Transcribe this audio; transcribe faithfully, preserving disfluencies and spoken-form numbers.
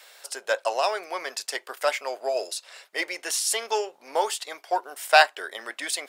that allowing women to take professional roles may be the single most important factor in reducing